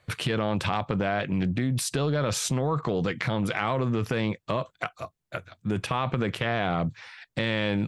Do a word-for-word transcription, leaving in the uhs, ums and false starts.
kit on top of that, and the dude's still got a snorkel that comes out of the thing up the top of the cab, and